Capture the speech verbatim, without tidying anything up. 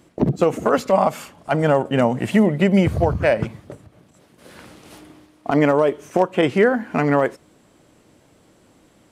So first off, I'm going to, you know, if you would give me four K, I'm going to write four K here, and I'm going to write